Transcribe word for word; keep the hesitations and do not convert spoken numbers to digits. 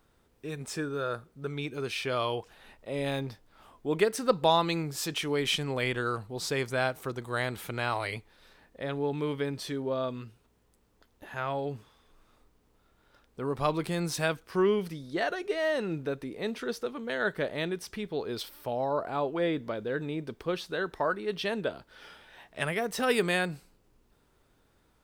into the, the meat of the show. And we'll get to the bombing situation later. We'll save that for the grand finale. And we'll move into um, how the Republicans have proved yet again that the interest of America and its people is far outweighed by their need to push their party agenda. And I gotta tell you, man,